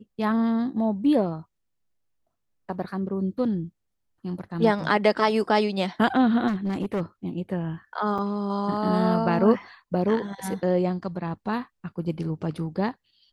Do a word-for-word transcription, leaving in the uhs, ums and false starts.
Yang mobil tabrakan beruntun yang pertama yang tuh. Ada kayu-kayunya. Heeh, heeh. Nah itu, yang itu. Oh. Heeh, baru baru uh. uh, yang keberapa? Aku jadi lupa juga.